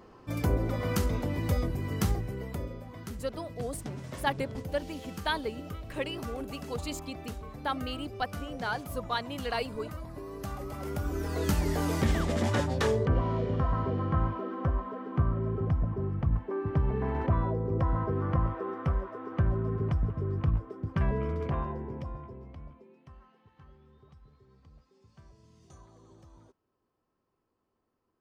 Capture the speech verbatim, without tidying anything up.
ਜਦੋਂ ਉਸ ਨੇ ਸਾਡੇ ਪੁੱਤਰ ਦੇ ਹਿੱਤਾਂ ਲਈ ਖੜੇ ਹੋਣ ਦੀ ਕੋਸ਼ਿਸ਼ ਕੀਤੀ ਤਾਂ ਮੇਰੀ ਪਤਨੀ ਨਾਲ ਜ਼ੁਬਾਨੀ ਲੜਾਈ ਹੋਈ।